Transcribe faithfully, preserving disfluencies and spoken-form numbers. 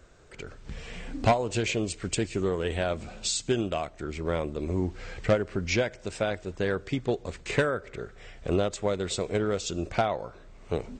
Politicians particularly have spin doctors around them who try to project the fact that they are people of character, and that's why they're so interested in power. Hmm.